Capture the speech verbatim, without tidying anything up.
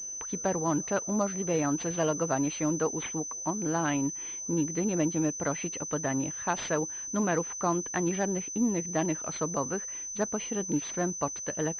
hiperłącze umożliwiające zalogowanie się do usług online. Nigdy nie będziemy prosić o podanie haseł, numerów kont ani żadnych innych danych osobowych za pośrednictwem poczty elektronicznej.